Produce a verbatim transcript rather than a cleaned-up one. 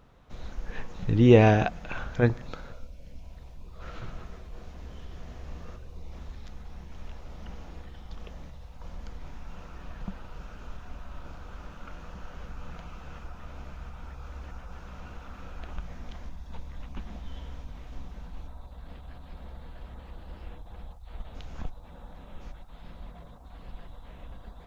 Jadi ya